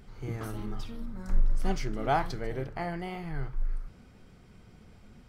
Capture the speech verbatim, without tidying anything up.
him. Sentry mode activated. Oh no.